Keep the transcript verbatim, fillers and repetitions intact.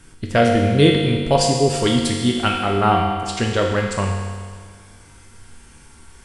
It has been made impossible for you to give an alarm, the stranger went on.